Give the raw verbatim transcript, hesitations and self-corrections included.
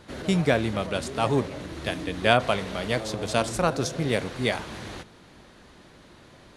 hingga lima belas tahun dan denda paling banyak sebesar seratus miliar rupiah.